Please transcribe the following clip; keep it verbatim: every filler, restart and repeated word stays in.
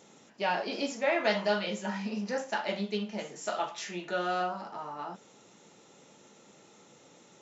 ya it it's very random it's like just anything can sort of trigger uh